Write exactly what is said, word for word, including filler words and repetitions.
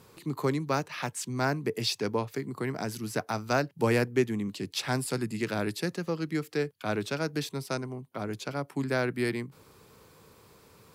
میکنیم باید حتما به اشتباه فکر میکنیم. از روز اول باید بدونیم که چند سال دیگه قراره چه اتفاقی بیفته، قراره چقدر بشناسنمون، قراره چقدر پول در بیاریم.